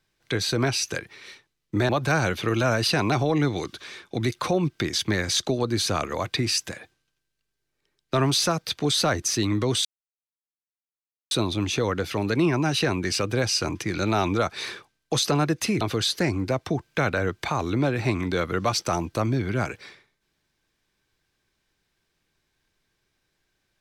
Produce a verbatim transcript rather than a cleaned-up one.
semester. Men var där för att lära känna Hollywood och bli kompis med skådisar och artister. När de satt på sightseeingbussen som körde från den ena kändisadressen till den andra och stannade till för stängda portar där palmer hängde över bastanta murar,